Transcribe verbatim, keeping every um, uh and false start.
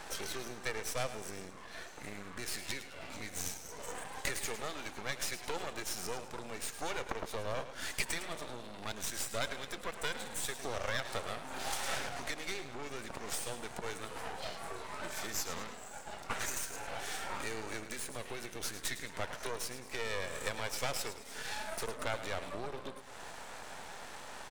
as pessoas interessadas em, em decidir, me questionando de como é que se toma a decisão por uma escolha profissional, que tem uma, uma necessidade muito importante de ser correta, né? Porque ninguém muda de profissão depois, né? Difícil, né? Eu, eu disse uma coisa que eu senti que impactou, assim, que é, é mais fácil trocar de amor do